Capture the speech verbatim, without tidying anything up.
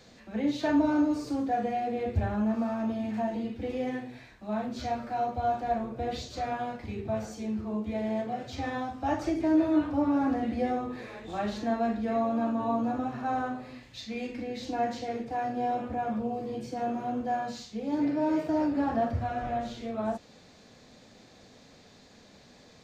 Vrishamanu Suta Devi Pranamami Hari Priya Vancha Kalpata Rupescha Kripa Sindhu Vyelacha Patitanam Pavanabhyo Vaishnavabhyo Namo Namaha Shri Krishna Chaitanya Prabhu Nityananda Shri Advaita Gadadhara Shivas